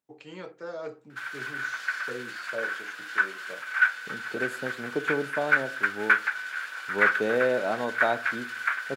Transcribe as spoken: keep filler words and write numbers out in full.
Um pouquinho até dois mil e seis, dois mil e sete, acho que teve, tá? Interessante, nunca tinha ouvido falar nessa. Vou, vou até anotar aqui.